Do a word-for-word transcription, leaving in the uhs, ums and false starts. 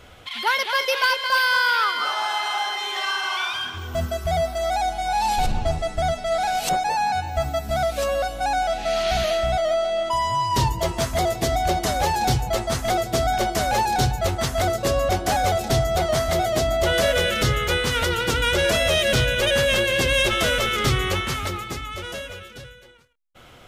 Ganpati Bappa